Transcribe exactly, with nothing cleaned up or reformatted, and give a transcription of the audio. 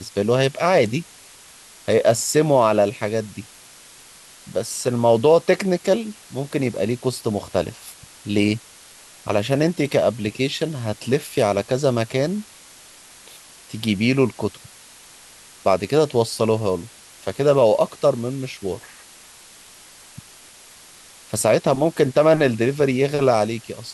بالنسبة له هيبقى عادي، هيقسموا على الحاجات دي. بس الموضوع تكنيكال ممكن يبقى ليه كوست مختلف. ليه؟ علشان انت كابليكيشن هتلفي على كذا مكان تجيبي له الكتب، بعد كده توصلوها له، فكده بقوا اكتر من مشوار. فساعتها ممكن تمن الدليفري يغلى عليكي اصلا.